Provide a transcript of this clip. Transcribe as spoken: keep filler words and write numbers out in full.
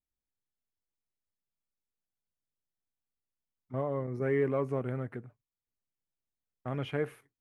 اه زي الازهر هنا كده. انا شايف